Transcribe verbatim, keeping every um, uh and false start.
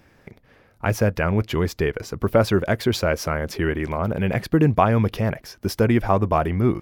I sat down with Joyce Davis, a professor of exercise science here at Elon and an expert in biomechanics, the study of how the body moves.